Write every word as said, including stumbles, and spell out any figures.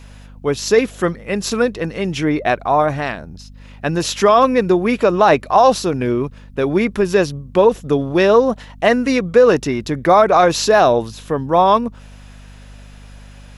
were safe from incident and injury at our hands. And the strong and the weak alike also knew that we possess both the will and the ability to guard ourselves from wrong